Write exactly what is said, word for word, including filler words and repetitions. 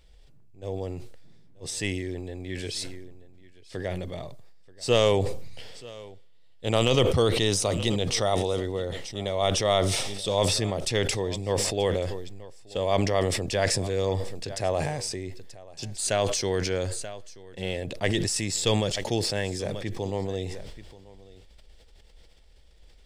no one will see you, and then you're just forgotten about. So, and another perk is like getting to travel everywhere. You know, I drive, so obviously my territory is North Florida. So I'm driving from Jacksonville to Tallahassee to South Georgia, and I get to see so much cool things that people normally